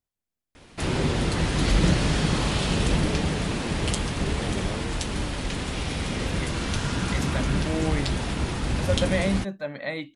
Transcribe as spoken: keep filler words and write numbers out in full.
Está muy... O sea, también hay, también hay